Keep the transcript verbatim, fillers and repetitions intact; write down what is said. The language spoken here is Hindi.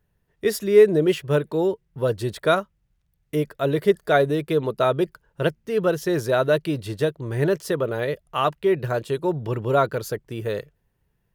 इसलिए निमिष भर को, वह झिझका, एक अलिखित कायदे के मुताबिक, रत्ती भर से ज़्यादा की झिझक मेहनत से बनाए, आपके ढांचे को भुरभुरा कर सकती है